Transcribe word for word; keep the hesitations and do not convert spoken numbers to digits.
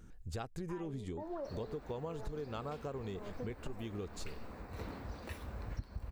যাত্রীদের অভিযোগ, গত কমাস ধরে নানা কারণে মেট্রো বিগড়োচ্ছে।